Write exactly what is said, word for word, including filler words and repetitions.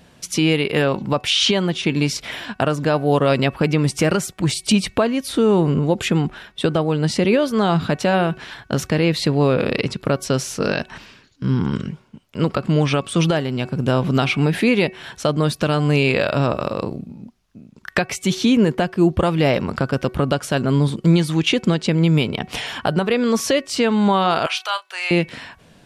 Вообще начались разговоры о необходимости распустить полицию. В общем, все довольно серьезно, хотя, скорее всего, эти процессы, ну, как мы уже обсуждали некогда в нашем эфире, с одной стороны, как стихийны, так и управляемы, как это парадоксально не звучит, но тем не менее. Одновременно с этим Штаты